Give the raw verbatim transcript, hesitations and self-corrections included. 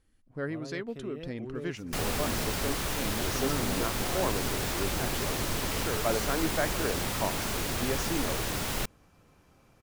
where he was able to obtain provisions for months of those things the system will not perform until the year is actually. Sure. By the time you factor in the cost of the D S C node,